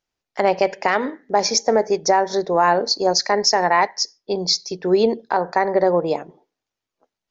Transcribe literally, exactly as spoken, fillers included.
En aquest camp va sistematitzar els rituals i els cants sagrats instituint el cant gregorià.